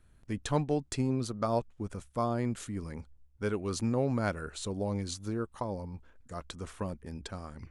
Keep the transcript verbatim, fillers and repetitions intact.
They tumbled teams about with a fine feeling that it was no matter so long as their column got to the front in time.